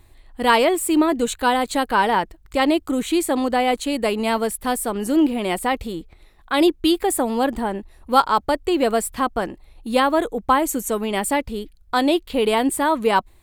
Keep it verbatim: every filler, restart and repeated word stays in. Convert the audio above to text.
रायलसीमा दुष्काळाच्या काळात त्याने कृषी समुदायाची दैन्यावस्था समजून घेण्यासाठी आणि पीक संवर्धन व आपत्ती व्यवस्थापन यावर उपाय सुचविण्यासाठी अनेक खेड्यांचा व्याप